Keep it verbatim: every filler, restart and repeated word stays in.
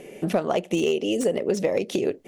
from like the eighties, and it was very cute.